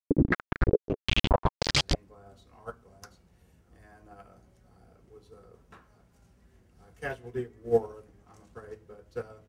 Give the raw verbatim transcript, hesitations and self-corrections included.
glass and art glass, and uh, uh, was a, a casualty of war, I'm afraid, but uh,